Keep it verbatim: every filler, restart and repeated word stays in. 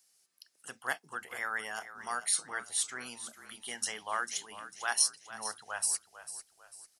The Brentwood area marks where the stream begins a largely west-northwest